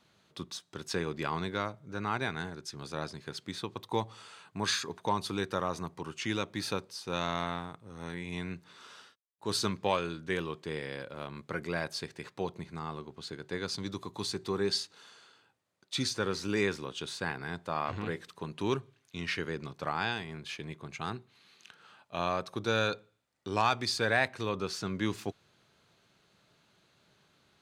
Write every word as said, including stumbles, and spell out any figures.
tudi precej od javnega denarja, ne, recimo z raznih razpisov, pa tako, moraš ob koncu leta razna poročila pisati uh, in ko sem pol delal te um, pregled vseh teh potnih nalogov, vsega tega, sem videl, kako se je to res čisto razlezlo čez vse, ne, ta uh-huh. projekt Kontur in še vedno traja in še ni končan. Uh, tako da la bi se reklo, da sem bil fokusiran